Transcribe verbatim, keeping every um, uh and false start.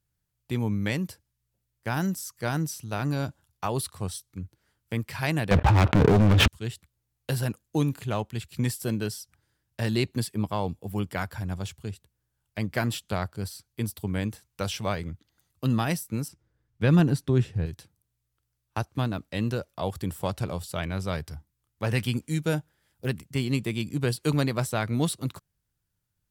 den Moment ganz, ganz lange auskosten, wenn keiner der Partner irgendwas spricht. Es ist ein unglaublich knisterndes Erlebnis im Raum, obwohl gar keiner was spricht. Ein ganz starkes Instrument, das Schweigen. Und meistens, wenn man es durchhält, hat man am Ende auch den Vorteil auf seiner Seite. Weil der Gegenüber oder derjenige, der gegenüber ist, irgendwann dir was sagen muss und